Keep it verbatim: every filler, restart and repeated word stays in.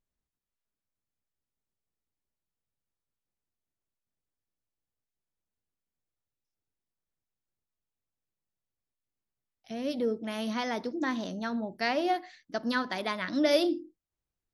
Ê được này, hay là chúng ta hẹn nhau một cái, gặp nhau tại Đà Nẵng đi.